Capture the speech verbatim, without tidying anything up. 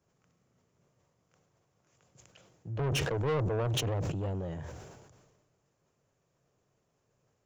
Дочка Вова была вчера пьяная.